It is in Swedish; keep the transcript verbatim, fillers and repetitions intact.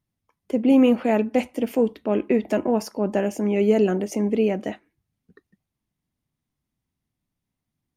Det blir min själ bättre fotboll utan åskådare som gör gällande sin vrede.